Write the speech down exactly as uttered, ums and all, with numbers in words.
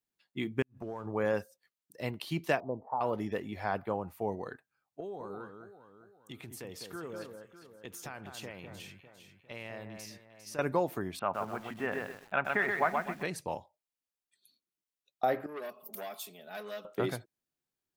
you've been born with, and keep that mentality that you had going forward. Or you can say, screw it, it's time to change, and set a goal for yourself on what you did. And I'm curious, why do you pick baseball? I grew up watching it. I love baseball. Okay.